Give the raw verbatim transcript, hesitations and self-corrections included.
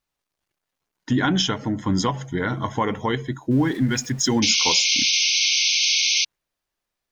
Die Anschaffung von Software erfordert häufig hohe Investitionskosten.